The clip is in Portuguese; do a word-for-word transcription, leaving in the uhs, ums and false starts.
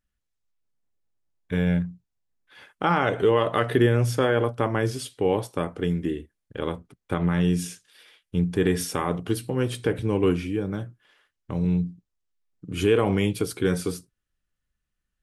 É. Ah, eu, a a criança ela tá mais exposta a aprender, ela tá mais interessada, principalmente tecnologia, né? Então, geralmente as crianças